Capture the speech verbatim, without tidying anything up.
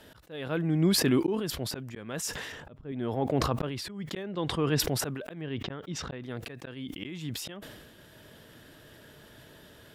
Tahir al-Nounous est le haut responsable du Hamas. Après une rencontre à Paris ce week-end entre responsables américains, israéliens, qataris et égyptiens,